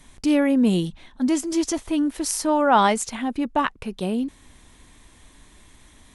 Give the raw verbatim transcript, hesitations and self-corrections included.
Dearie me, and isn't it a thing for sore eyes to have you back again?